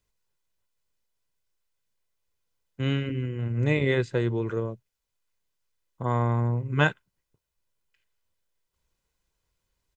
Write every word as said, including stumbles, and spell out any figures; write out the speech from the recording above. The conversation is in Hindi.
हम्म, नहीं ये सही बोल रहे हो आप। हाँ मैं